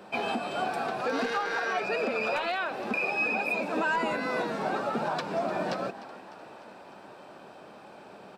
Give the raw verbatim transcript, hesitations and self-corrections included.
Wir müssen uns da halt hinlegen. Ja, ja. Das ist gemein.